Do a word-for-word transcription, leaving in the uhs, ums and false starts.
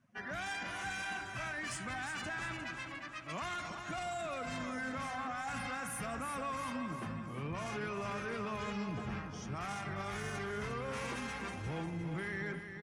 Felismertem, akkor újra ez lesz a dalom. Ladi-ladi-lom, sárga lilium, honvéd